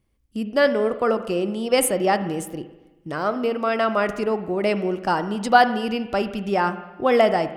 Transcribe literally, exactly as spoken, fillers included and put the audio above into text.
ಇದ್ನ ನೋಡ್ಕೊಳೋಕೆ ನೀವೇ ಸರಿಯಾದ್ ಮೇಸ್ತ್ರಿ. ನಾವ್ ನಿರ್ಮಾಣ ಮಾಡ್ತಿರೋ ಗೋಡೆ ಮೂಲ್ಕ ನಿಜ್ವಾದ್ ನೀರಿನ್ ಪೈಪ್ ಇದ್ಯಾ? ಒಳ್ಳೇದಾಯ್ತು.